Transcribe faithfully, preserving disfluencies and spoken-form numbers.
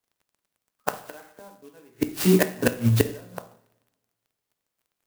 Es tracta d'un edifici entre mitgeres.